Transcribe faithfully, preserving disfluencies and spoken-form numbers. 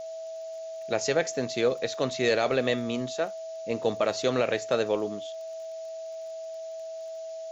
La seva extensió és considerablement minsa en comparació amb la resta de volums.